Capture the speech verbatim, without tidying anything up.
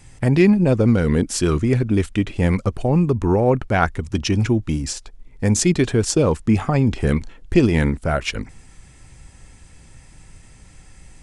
and in another moment Sylvia had lifted him upon the broad back of the gentle beast, and seated herself behind him, pillion fashion.